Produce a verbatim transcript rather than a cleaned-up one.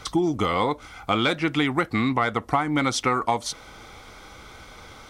Schoolgirl, allegedly written by the Prime Minister of...